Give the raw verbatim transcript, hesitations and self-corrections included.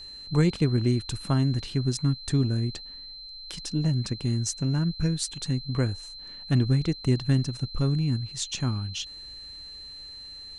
Greatly relieved to find that he was not too late, Kit leant against the lamp-post to take breath, and waited the advent of the pony and his charge.